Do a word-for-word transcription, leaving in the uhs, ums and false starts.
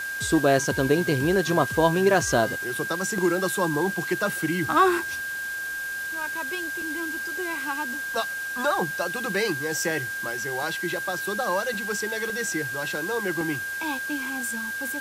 Suba, essa também termina de uma forma engraçada. Eu só tava segurando a sua mão porque tá frio. Ah, eu acabei entendendo tudo errado. Ah, não, tá tudo bem, é sério. Mas eu acho que já passou da hora de você me agradecer. Não acha não, Megumin? É, tem razão. Você